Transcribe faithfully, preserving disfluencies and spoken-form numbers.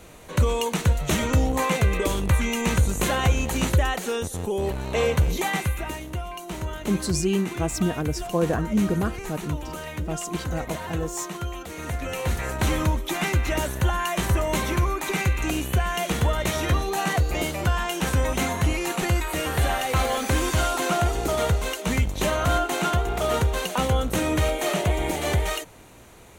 Go, you hold on to society status quo. Hey, yes, I know. Um zu sehen, was mir alles Freude an ihm gemacht hat und was ich da auch alles